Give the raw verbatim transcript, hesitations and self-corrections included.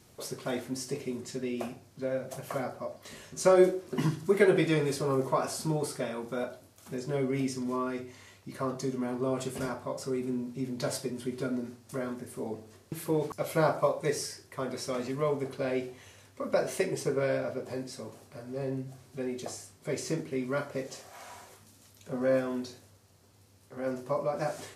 stops the clay from sticking to the, the, the flower pot. So we're going to be doing this one on quite a small scale, but there's no reason why you can't do them around larger flower pots or even, even dustbins. We've done them round before. For a flower pot this kind of size, you roll the clay probably about the thickness of a, of a pencil, and then, then you just very simply wrap it around, around the pot like that.